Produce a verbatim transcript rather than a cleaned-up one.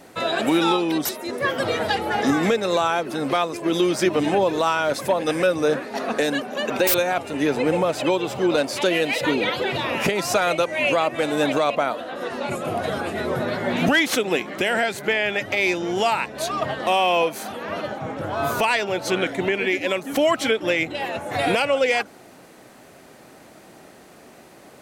we lose many lives in violence. We lose even more lives fundamentally in daily absenteeism. We must go to school and stay in school. Can't sign up, drop in, and then drop out. Recently, there has been a lot of violence in the community, and unfortunately, not only at